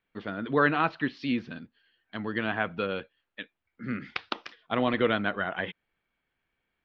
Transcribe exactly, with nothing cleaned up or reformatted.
We're fine. We're in Oscar season, and we're gonna have the. I don't want to go down that route. I